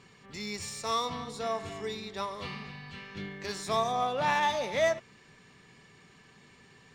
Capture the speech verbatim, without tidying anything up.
these songs of freedom, 'cause all I ever